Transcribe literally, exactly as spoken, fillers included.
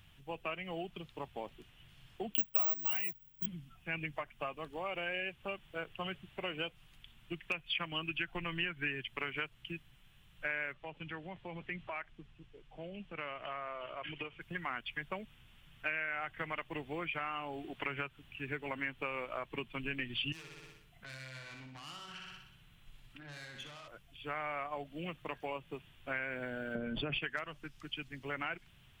votarem outras propostas. O que está mais sendo impactado agora é essa, é, são esses projetos do que está se chamando de economia verde, projetos que é, possam de alguma forma ter impacto contra a, a mudança climática. Então, é, a Câmara aprovou já o, o projeto que regulamenta a produção de energia é, no mar. É, já, já algumas propostas é, já chegaram a ser discutidas em plenário.